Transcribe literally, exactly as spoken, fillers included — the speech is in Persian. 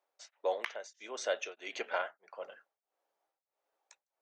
با اون تسبیح و سجاده‌ای که پهن میکنه.